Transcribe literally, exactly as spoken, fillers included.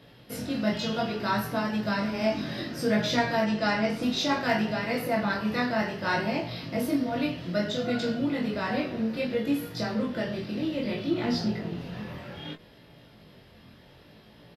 कि बच्चों का विकास का अधिकार है, सुरक्षा का अधिकार है, शिक्षा का अधिकार है, सहभागिता का अधिकार है। ऐसे मौलिक बच्चों के जो मूल अधिकार है उनके प्रति जागरूक करने के लिए ये रैली आज निकली।